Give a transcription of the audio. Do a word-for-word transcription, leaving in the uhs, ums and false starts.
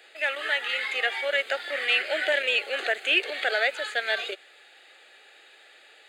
Galunagin tira fuori tocurnin un per mi, un per ti, un per la vecchia San Martino.